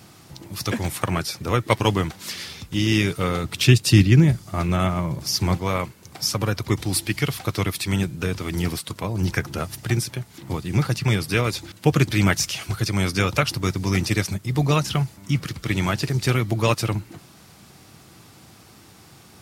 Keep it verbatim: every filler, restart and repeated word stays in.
в таком формате. Давай попробуем. И э, к чести Ирины, она смогла собрать такой пул спикеров, который в Тюмени до этого не выступал, никогда, в принципе. Вот. И мы хотим ее сделать по-предпринимательски. Мы хотим ее сделать так, чтобы это было интересно и бухгалтерам, и предпринимателям-бухгалтерам.